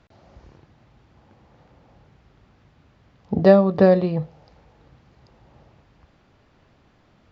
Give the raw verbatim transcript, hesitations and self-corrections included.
да удали